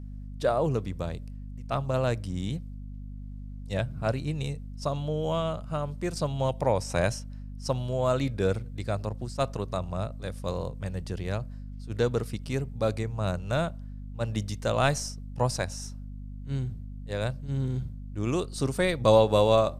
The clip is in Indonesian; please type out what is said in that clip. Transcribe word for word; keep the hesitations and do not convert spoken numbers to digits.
jauh lebih baik. Ditambah lagi ya, hari ini semua hampir semua proses, semua leader di kantor pusat terutama level manajerial sudah berpikir bagaimana mendigitalize proses. Hmm. Ya kan? Hmm. Dulu survei bawa-bawa